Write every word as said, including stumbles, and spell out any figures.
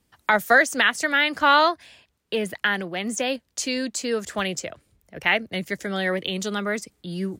Our first mastermind call is on Wednesday, two two of twenty-two. Okay. And if you're familiar with angel numbers, you